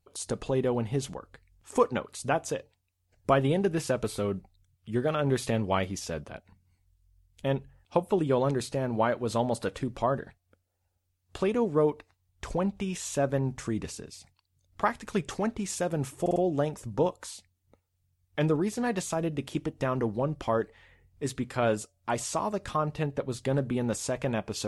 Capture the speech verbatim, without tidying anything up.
to Plato and his work. Footnotes, that's it. By the end of this episode, you're going to understand why he said that. And hopefully you'll understand why it was almost a two-parter. Plato wrote twenty-seven treatises, practically twenty-seven full-length books. And the reason I decided to keep it down to one part is because I saw the content that was going to be in the second episode